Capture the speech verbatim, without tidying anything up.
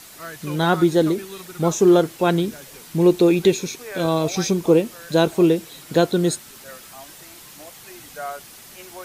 না ভিজালে মশলার পানি মূলত ইটে শোষণ করে, যার ফলে গাঁথুনির